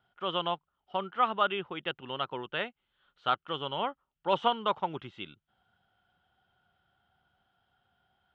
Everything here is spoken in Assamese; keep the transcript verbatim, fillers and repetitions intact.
ছাত্ৰজনক সন্ত্ৰাসবাদীৰ সৈতে তুলনা কৰোঁতে ছাত্ৰজনৰ প্ৰচণ্ড খং উঠিছিল।